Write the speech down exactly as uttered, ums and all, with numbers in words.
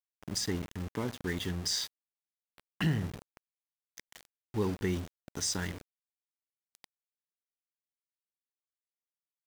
let's see, in both regions will be the same.